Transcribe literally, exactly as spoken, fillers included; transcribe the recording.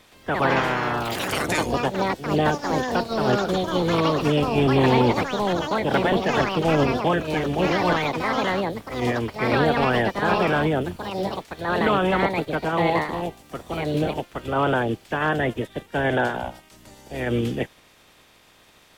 La exactamente, de repente recibe un golpe muy fuerte que venía como detrás del avión. No habíamos contratado otras personas que iban por la ventana y que cerca de la eh,